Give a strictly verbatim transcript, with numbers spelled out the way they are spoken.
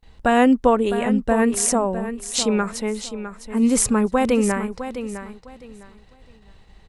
Burnt body and burnt soul, she muttered, and this my wedding night.